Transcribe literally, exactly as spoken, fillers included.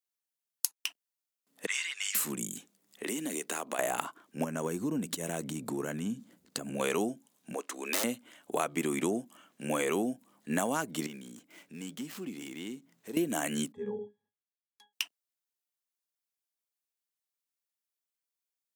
Rĩrĩ nĩ iburi rĩna gĩtambaya, mwena wa igũrũ nĩ kĩa rangi ngũrani ta mwerũ, mũtune, wa mbirũirũ, mwerũ na wa ngirini. Ningĩ iburi rĩrĩ rĩna nyitĩro.